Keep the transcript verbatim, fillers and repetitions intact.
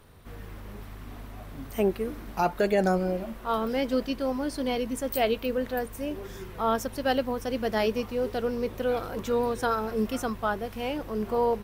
Thank you. आपका क्या नाम है? uh, मैं ज्योति तोमर सुनहरी दिशा चैरिटेबल ट्रस्ट से uh, सबसे पहले बहुत सारी बधाई देती हूँ तरुण मित्र जो इनके संपादक हैं उनको